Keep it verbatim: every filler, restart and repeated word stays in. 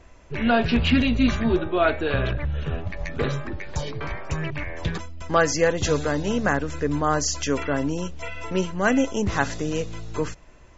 Like Clint Eastwood but best بود. مازیار جبرانی معروف به ماز جبرانی میهمان این هفته گفت